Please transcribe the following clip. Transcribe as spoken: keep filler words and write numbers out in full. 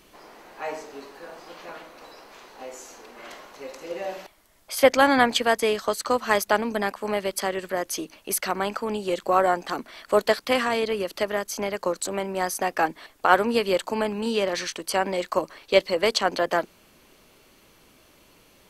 Այս գիրքը խթան, այս թերթերը։ Սվետլանան Ամչիվաձեի խոսքով Հայաստանում բնակվում է վեց հարյուր վրացի, իսկ համայնքը ունի երկու հարյուր անդամ, որտեղ թե հայերը եւ թե վրացիները գործում են միասնական, պարում եւ երգում են մի երաժշտության ներքո, երբևէ չանդրադառնում